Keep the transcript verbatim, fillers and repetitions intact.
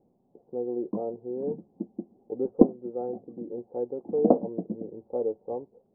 snugly on here. Well, this one's designed to be inside the aquarium, on the inside of sump.